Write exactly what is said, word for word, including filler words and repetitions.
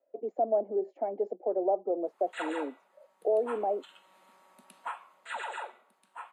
be someone who is trying to support a loved one with special needs, or you might